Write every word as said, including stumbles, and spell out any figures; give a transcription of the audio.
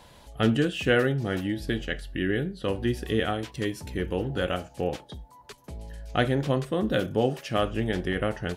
I'm just sharing my usage experience of this A I case cable that I've bought. I can confirm that both charging and data transfer